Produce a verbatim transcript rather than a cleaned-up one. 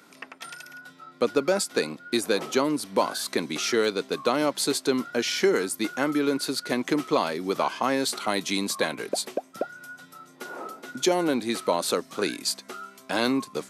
But the best thing is that John's boss can be sure that the DIOP system assures the ambulances can comply with the highest hygiene standards. John and his boss are pleased, and the